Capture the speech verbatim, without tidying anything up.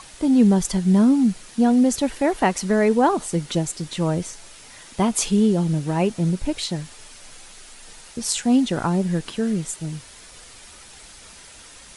"Then you must have known young Mister Fairfax very well," suggested Joyce. "That's he on the right in the picture." The stranger eyed her curiously.